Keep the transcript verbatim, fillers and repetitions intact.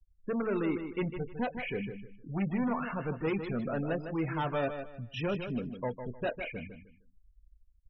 Similarly, in perception, we do not have a datum unless we have a judgment of perception.